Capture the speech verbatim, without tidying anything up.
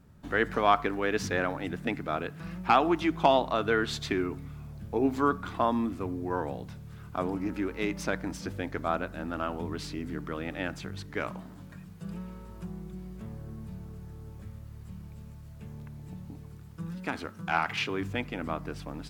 Very provocative way to say it. I want you to think about it. How would you call others to overcome the world? I will give you eight seconds to think about it, and then I will receive your brilliant answers. Go. You guys are actually thinking about this one. This